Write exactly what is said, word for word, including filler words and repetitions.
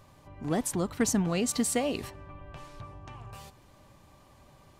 Let's look for some ways to save.